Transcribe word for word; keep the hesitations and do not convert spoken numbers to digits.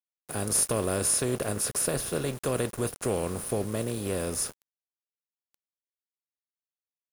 and Stoller sued and successfully got it withdrawn for many years.